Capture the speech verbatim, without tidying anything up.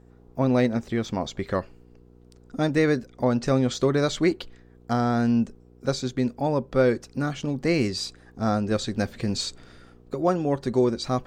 online and through your smart speaker. I'm David on Telling Your Story this week, and this has been all about national days and their significance. Got one more to go that's happened